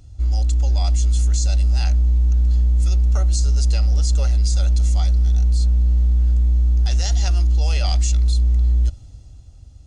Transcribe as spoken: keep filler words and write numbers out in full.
multiple options for setting that. For the purposes of this demo, let's go ahead and set it to five minutes. I then have employee options.